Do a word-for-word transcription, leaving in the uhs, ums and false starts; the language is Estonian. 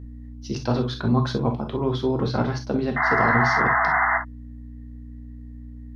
siis tasuks ka maksuvaba tulu suuruse arvestamisel seda arvesse võtta.